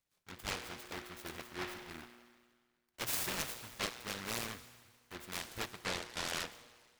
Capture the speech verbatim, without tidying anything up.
because, as agency has recently assessed that Rangoon is not capable of